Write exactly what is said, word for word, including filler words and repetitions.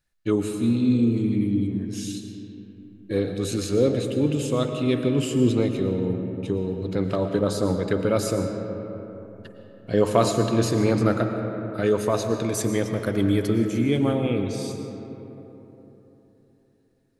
Eu fiz é, dos exames, tudo, só que é pelo SUS, né? Que eu, que eu vou tentar a operação, vai ter operação. Aí eu faço fortalecimento na, ca- aí eu faço fortalecimento na academia todo dia, mas